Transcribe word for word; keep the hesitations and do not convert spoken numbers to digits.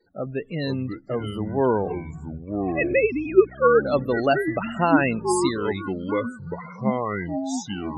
of the end of the, of the world. Of the world. And maybe you've heard of the Left Behind series. Of the Left Behind series.